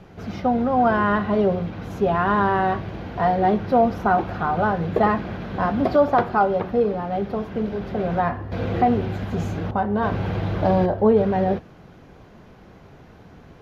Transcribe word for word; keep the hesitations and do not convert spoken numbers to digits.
熊肉啊，还有虾啊，呃，来做烧烤啦，你知道？啊，不做烧烤也可以啦，来做定不错的啦，看你自己喜欢啦。呃，我也买了。